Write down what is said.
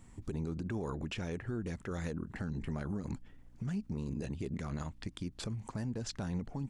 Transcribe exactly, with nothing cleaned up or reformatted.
opening of the door, which I had heard after I had returned to my room, might mean that he had gone out to keep some clandestine appointment.